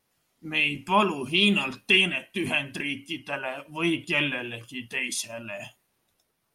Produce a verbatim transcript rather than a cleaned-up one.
Me ei palu Hiinalt teenet Ühendriikidele või kellelegi teisele.